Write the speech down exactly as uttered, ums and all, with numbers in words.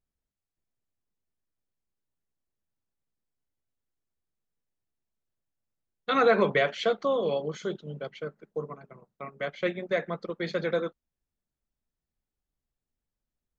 না না, দেখো ব্যবসা তো অবশ্যই তুমি ব্যবসা করবে না কেন? কারণ ব্যবসায় কিন্তু একমাত্র পেশা যেটাতে